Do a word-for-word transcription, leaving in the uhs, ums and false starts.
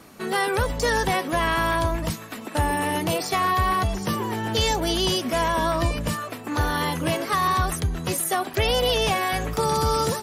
The roof to the ground, furnish ups, here we go. My greenhouse is so pretty and cool.